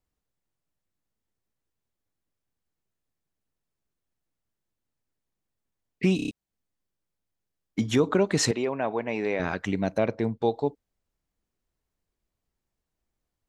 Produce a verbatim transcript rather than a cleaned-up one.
Sí, yo creo que sería una buena idea aclimatarte un poco.